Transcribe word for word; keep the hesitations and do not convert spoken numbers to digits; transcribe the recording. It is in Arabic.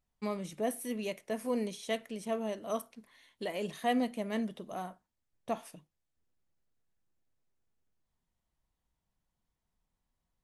هما مش بس بيكتفوا ان الشكل شبه الاصل، لا الخامة كمان بتبقى تحفة.